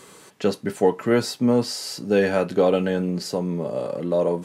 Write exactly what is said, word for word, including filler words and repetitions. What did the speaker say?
just before Christmas they had gotten in some uh, a lot of